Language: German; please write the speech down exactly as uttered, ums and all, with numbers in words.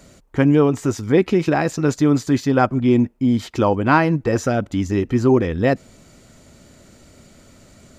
Können wir uns das wirklich leisten, dass die uns durch die Lappen gehen? Ich glaube nein, deshalb diese Episode. Let's